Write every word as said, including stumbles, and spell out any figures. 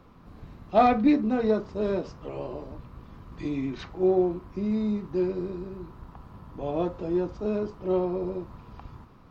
Обидная сестра пішком іде, багатая сестра